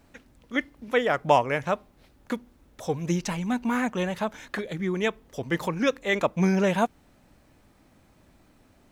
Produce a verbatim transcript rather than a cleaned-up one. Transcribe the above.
ไม่อยากบอกเลยครับคือผมดีใจมากๆเลยนะครับคือไอวิวเนี่ยผมเป็นคนเลือกเองกับมือเลยครับ